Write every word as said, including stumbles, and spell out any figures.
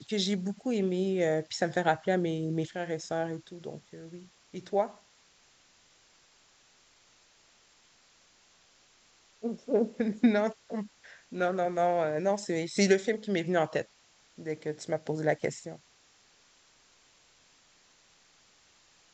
que j'ai beaucoup aimé, euh, puis ça me fait rappeler à mes, mes frères et sœurs et tout, donc euh, oui. Et toi? Non, non, non, non, euh, non, c'est, c'est le film qui m'est venu en tête dès que tu m'as posé la question.